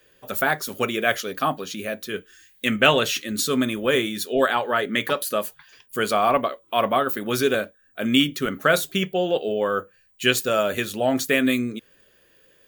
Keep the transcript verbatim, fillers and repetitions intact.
the facts of what he had actually accomplished. He had to embellish in so many ways or outright make up stuff for his autobi- autobiography. Was it a, a need to impress people or just uh, his longstanding